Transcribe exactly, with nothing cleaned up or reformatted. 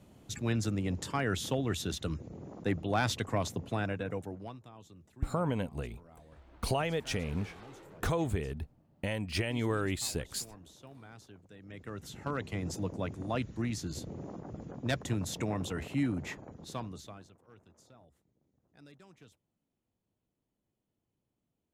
winds in the entire solar system. They blast across the planet at over one thousand three hundred permanently. Climate change, COVID, and January sixth. Storms so massive they make Earth's hurricanes look like light breezes. Neptune storms are huge, some the size of Earth itself, and they don't just